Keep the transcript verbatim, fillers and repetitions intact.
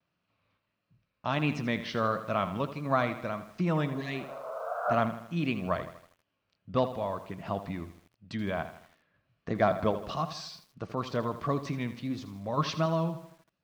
I need to make sure that I'm looking right, that I'm feeling right, that I'm eating right. Built Bar can help you do that. They've got Built Puffs, the first ever protein-infused marshmallow